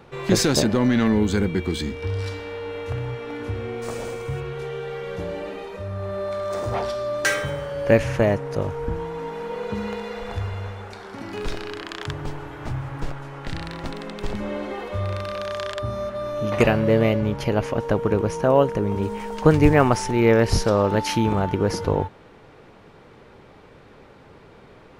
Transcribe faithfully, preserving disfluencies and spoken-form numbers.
Chissà se Domino lo userebbe così. Perfetto. Il grande Manny ce l'ha fatta pure questa volta, quindi continuiamo a salire verso la cima di questo